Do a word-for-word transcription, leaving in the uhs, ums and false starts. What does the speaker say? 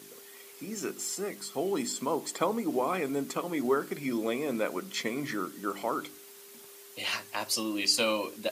He's at six. Holy smokes. Tell me why, and then tell me where could he land that would change your, your heart. Yeah, absolutely. So the